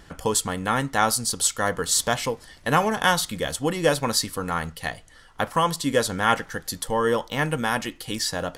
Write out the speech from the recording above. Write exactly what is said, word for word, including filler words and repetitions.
I post my nine thousand subscribers special, and I want to ask you guys, what do you guys want to see for nine K? I promised you guys a magic trick tutorial and a magic case setup